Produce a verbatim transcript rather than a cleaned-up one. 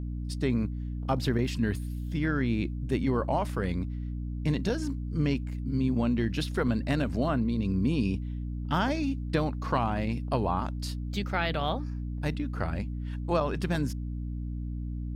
interesting observation or theory that you were offering. And it does make me wonder, just from an N of one, meaning me, I don't cry a lot. Do you cry at all? I do cry. Well, it depends.